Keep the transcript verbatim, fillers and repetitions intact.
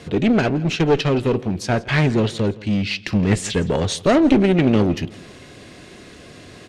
این مربوط میشه به چهار هزار و پانصد پنج هزار سال پیش تو مصر باستان که ببینیم اینا وجود